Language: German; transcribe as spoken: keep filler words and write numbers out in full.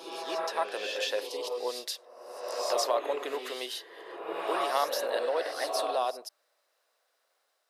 jeden Tag damit beschäftigt und das war Grund genug für mich, Uli Harmsen erneut einzuladen.